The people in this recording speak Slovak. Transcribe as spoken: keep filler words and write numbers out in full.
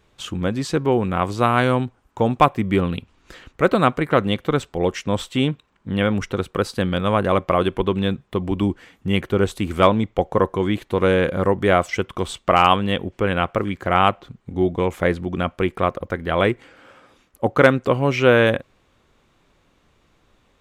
sú medzi sebou navzájom kompatibilní. Preto napríklad niektoré spoločnosti, neviem už teraz presne menovať, ale pravdepodobne to budú niektoré z tých veľmi pokrokových, ktoré robia všetko správne úplne na prvý krát, Google, Facebook napríklad a tak ďalej. Okrem toho, že